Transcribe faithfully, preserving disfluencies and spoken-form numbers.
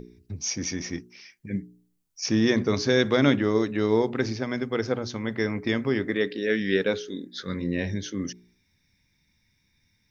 Sí, sí, sí. En- Sí, entonces, bueno, yo, yo precisamente por esa razón me quedé un tiempo. Yo quería que ella viviera su, su niñez en sus